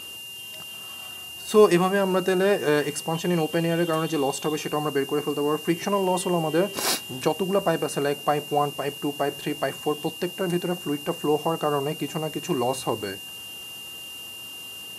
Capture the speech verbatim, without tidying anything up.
So এভাবে আমরা তাহলে এক্সপানশন ইন ওপেন এয়ারের কারণে যে লসটা হবে সেটা আমরা বের করে ফেলতে পারবো। ফ্রিকশনাল লস হলো আমাদের যতগুলো পাইপ আছে like pipe one, pipe two, pipe three, pipe four, প্রত্যেকটার ভিতরে ফ্লুইডটা ফ্লো হওয়ার কারণে কিছু না কিছু লস হবে।